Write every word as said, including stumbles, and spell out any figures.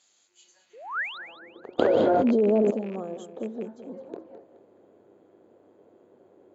девятое мая что за день?